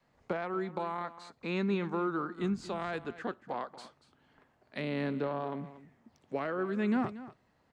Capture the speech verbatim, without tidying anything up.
battery box and the inverter inside the truck box and um, wire everything up.